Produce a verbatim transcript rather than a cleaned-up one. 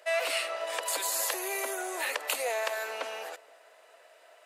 to see you again.